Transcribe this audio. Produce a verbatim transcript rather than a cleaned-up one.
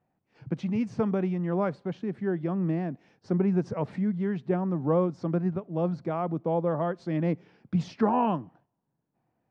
But you need somebody in your life, especially if you're a young man, somebody that's a few years down the road, somebody that loves God with all their heart, saying, hey, be strong.